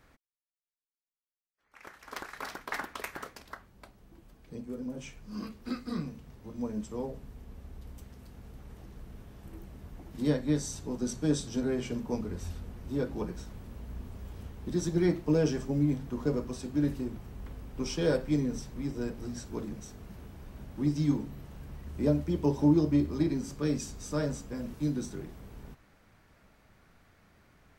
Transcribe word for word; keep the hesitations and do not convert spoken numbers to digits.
Thank you very much. Good morning to all. Dear guests of the Space Generation Congress, dear colleagues, it is a great pleasure for me to have a possibility to share opinions with uh, this audience, with you, young people who will be leading space, science and industry.